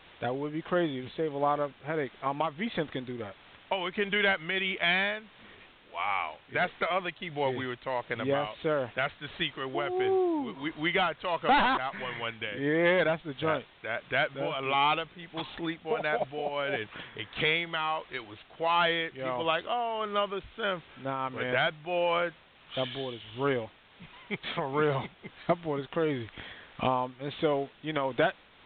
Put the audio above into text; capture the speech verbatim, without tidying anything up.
That would be crazy. It would save a lot of headache. Um, my V-Synth can do that. Oh, it can do that MIDI and? Wow. That's the other keyboard yeah. we were talking about. Yes, sir. That's the secret weapon. We, we, we got to talk about that one one day. Yeah, that's the joint. That, that, that board, a lot of people sleep on that board. And it came out. It was quiet. Yo. People like, oh, another synth. Nah, but man. That board. That board is real. For real. That board is crazy. Um, and so, you know, that